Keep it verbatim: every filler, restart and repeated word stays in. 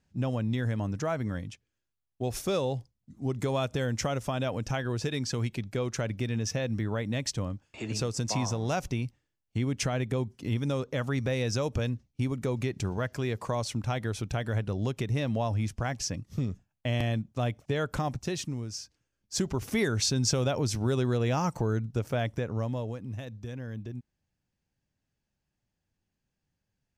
no one near him on the driving range. Well, Phil would go out there and try to find out when Tiger was hitting so he could go try to get in his head and be right next to him. And so since bombs. he's a lefty, he would try to go, even though every bay is open, he would go get directly across from Tiger, so Tiger had to look at him while he's practicing. Hmm. And, like, their competition was super fierce, and so that was really, really awkward, the fact that Romo went and had dinner and didn't